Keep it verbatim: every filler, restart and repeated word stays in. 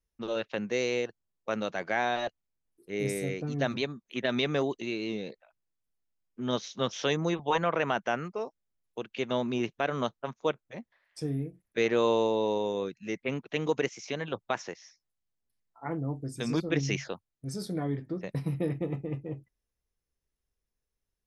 defender, cuándo atacar, eh, y Exactamente. también, y también me, gu- eh, no, s- no soy muy bueno rematando, porque no, mi disparo no es tan fuerte, Sí. pero le tengo, tengo precisión en los pases, Ah, no, pues soy eso muy es un, preciso. eso es una virtud. Sí.